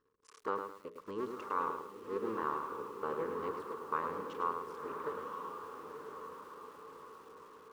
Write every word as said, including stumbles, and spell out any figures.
Stuff a clean trough through the mouth with butter mixed with finely chopped sweet herbs.